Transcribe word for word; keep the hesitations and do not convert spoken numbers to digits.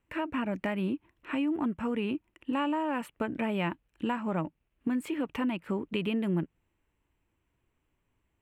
सा भारतारि हायुं अनफावरि लाला राजपत रायआ लाहौराव मोनसे होबथानायखौ दैदेनदोंमोन।